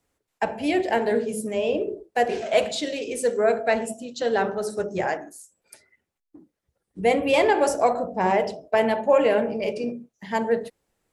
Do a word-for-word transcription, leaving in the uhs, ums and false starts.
appeared under his name, but it actually is a work by his teacher Lambros Photiadis. When Vienna was occupied by Napoleon in eighteen